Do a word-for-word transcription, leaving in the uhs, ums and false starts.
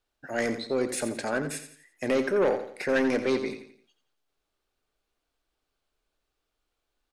I employed sometimes, and a girl carrying a baby.